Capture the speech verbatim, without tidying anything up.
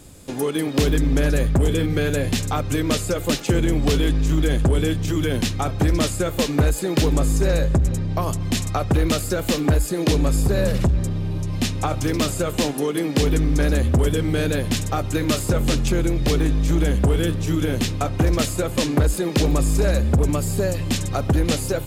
Rolling with it, minute, with it, minute. I blame myself for trading with it, Juden, with it, Juden. I blame myself for messing with myself. Uh, I blame myself for messing with myself. I blame myself for rolling with it, minute, with it, minute. I blame myself for trading with it, Juden, with it, Juden. I blame myself for messing with myself, with myself. I blame myself